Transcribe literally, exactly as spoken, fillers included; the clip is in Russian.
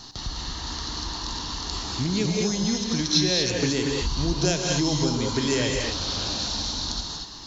Мне хуйню включаешь, блядь, мудак ебаный, блядь.